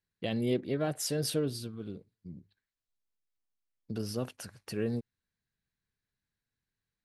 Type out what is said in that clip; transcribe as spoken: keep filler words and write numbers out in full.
يعني يب- يبعت سنسورز بال... بالظبط ترين.